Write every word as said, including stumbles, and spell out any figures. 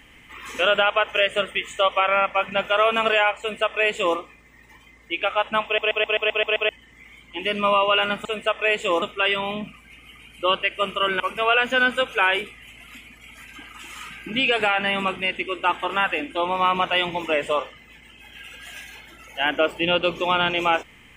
Pero dapat pressure switch to para pag nagkaroon ng reaction sa pressure, ikakat ng pre pre pre pre pre pre pre and then mawawala ng sa pressure, supply yung Dotek control na. Pag nawalan siya ng supply, hindi gagana yung magnetic contactor natin. So mamamatay yung compressor. Yan, tapos dinudugtungan na ni Master.